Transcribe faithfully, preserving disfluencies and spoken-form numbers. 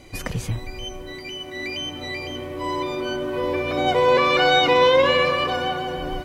scrisse.